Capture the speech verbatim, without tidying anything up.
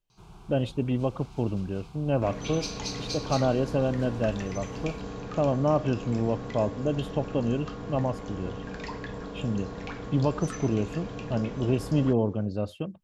Ben işte bir vakıf kurdum diyorsun. Ne vakfı? İşte Kanarya Sevenler Derneği Vakfı. Tamam, ne yapıyorsun bu vakıf altında? Biz toplanıyoruz, namaz kılıyoruz. Şimdi bir vakıf kuruyorsun. Hani resmi bir organizasyon.